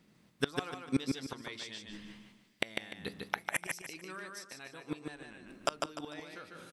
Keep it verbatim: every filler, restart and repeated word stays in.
there's a lot of misinformation and I guess ignorance, and I don't mean that in an ugly way. Sure.